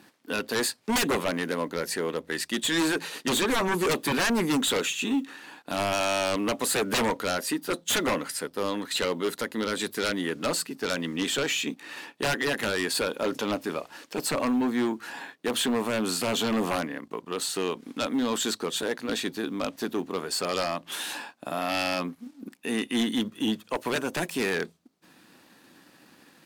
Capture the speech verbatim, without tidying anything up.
to jest negowanie demokracji europejskiej. Czyli jeżeli on mówi o tyranii większości na podstawie demokracji, to czego on chce? To on chciałby w takim razie tyranii jednostki, tyranii mniejszości? Jak, jaka jest alternatywa? To, co on mówił, ja przyjmowałem z zażenowaniem po prostu. No, mimo wszystko człowiek nosi, ty, ma tytuł profesora a, i, i, i opowiada takie